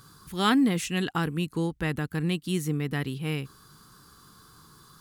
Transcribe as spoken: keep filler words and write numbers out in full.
Afghan national army کو پیدا کرنے کی ذمہ داری ہے۔